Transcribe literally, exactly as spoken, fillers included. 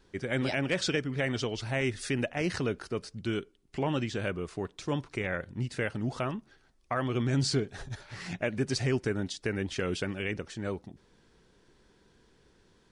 En, ja. en rechtse republikeinen zoals hij vinden eigenlijk dat de plannen die ze hebben voor Trumpcare niet ver genoeg gaan. Armere mensen. En dit is heel tendentieus en redactioneel